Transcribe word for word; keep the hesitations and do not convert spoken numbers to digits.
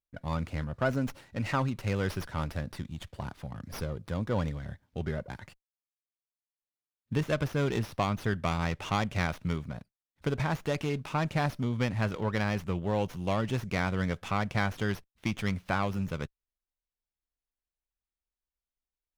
on-camera presence, and how he tailors his content to each platform. So don't go anywhere. We'll be right back. This episode is sponsored by Podcast Movement. For the past decade, Podcast Movement has organized the world's largest gathering of podcasters featuring thousands of